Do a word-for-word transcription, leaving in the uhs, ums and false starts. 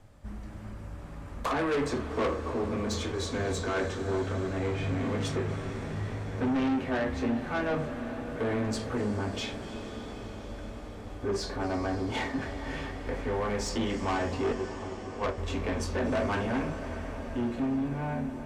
I wrote a book called The Mischievous Nerd's Guide to World Domination, in which the, the main character kind of earns pretty much this kind of money. If you want to see my idea of what you can spend that money on, you can uh,